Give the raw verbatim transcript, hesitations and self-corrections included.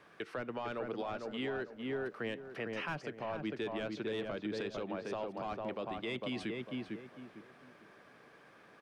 Good friend of mine over the last year, year, fantastic pod we did yesterday, if I do say so myself, talking about the Yankees.